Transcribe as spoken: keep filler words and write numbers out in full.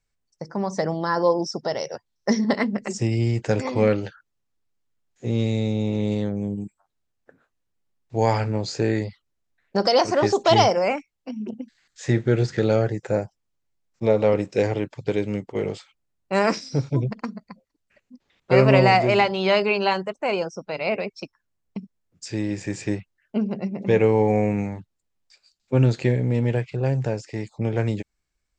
Es como ser un mago o un superhéroe. Sí, tal cual. Em, buah, no sé, No quería ser porque un es que, superhéroe, ¿eh? sí, pero es que la varita, la, la varita de Harry Potter es muy poderosa. Oye, Pero pero el, no, a- yo, el anillo de Green Lantern sería un superhéroe, chico. sí, sí, sí. Pero, mm, bueno, es que mi- mira que la ventaja es que con el anillo